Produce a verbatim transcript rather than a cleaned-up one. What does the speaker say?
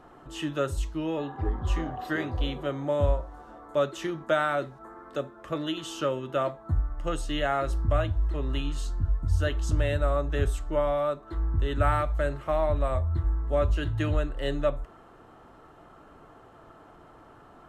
to the school to drink even more. But too bad the police showed up. Pussy-ass bike police. Six men on their squad. They laugh and holler. What you doing in the